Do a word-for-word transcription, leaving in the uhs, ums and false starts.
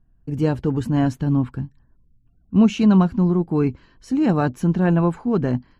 «Где автобусная остановка?» Мужчина махнул рукой. «Слева от центрального входа.